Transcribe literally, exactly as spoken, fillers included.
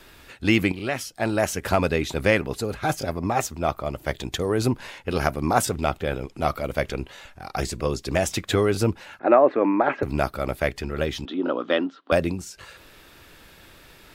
leaving less and less accommodation available. So it has to have a massive knock-on effect on tourism. It'll have a massive knock-down, knock-on effect on, uh, I suppose, domestic tourism, and also a massive knock-on effect in relation to, you know, events, weddings,